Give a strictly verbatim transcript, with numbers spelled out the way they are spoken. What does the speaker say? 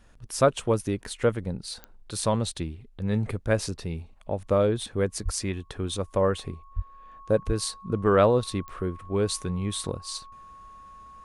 But such was the extravagance, dishonesty, and incapacity of those who had succeeded to his authority, that this liberality proved worse than useless.